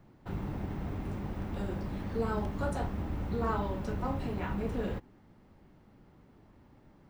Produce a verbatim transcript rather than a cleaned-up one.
เออเราก็จะเราจะต้องพยายามให้เธอ